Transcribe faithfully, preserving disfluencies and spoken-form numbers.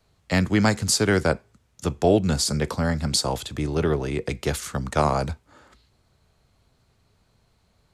And we might consider that the boldness in declaring himself to be literally a gift from God